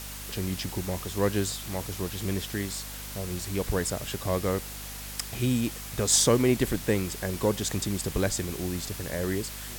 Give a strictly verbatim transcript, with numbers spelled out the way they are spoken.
which on YouTube called Marcus Rogers, Marcus Rogers Ministries. Um, he's, he operates out of Chicago. He does so many different things, and God just continues to bless him in all these different areas.